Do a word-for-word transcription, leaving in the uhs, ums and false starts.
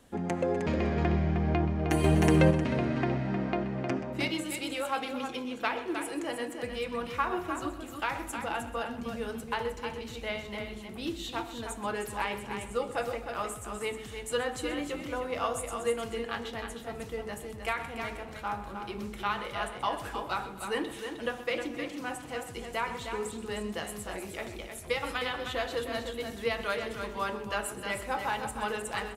Für dieses Video habe ich mich in die Weiten des Internets begeben und habe versucht, die Frage zu beantworten, die wir uns alle täglich stellen, nämlich wie schaffen es Models eigentlich so perfekt auszusehen, so natürlich und glowy auszusehen und den Anschein zu vermitteln, dass sie gar kein Make-up tragen und eben gerade erst aufgewacht sind. Und auf welche Beauty-Must-Haves ich da gestoßen bin, das zeige ich euch jetzt. Während meiner Recherche ist natürlich sehr deutlich geworden, dass der Körper eines Models einfach